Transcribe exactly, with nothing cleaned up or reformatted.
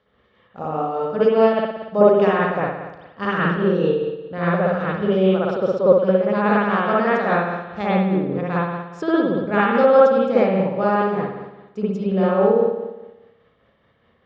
เอ่อเขาเรียกว่าบริการแบบอาหารทะเลนะคะแบบอาหารทะเลแบบสดๆเลยนะคะราคาก็น่าจะแพงอยู่นะคะซึ่งร้านก็ชี้แจงบอกว่าเนี่ยจริงๆแล้ว